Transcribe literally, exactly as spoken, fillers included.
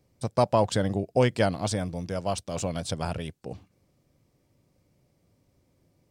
tapauksia niin kuin oikean asiantuntijan vastaus on, että se vähän riippuu.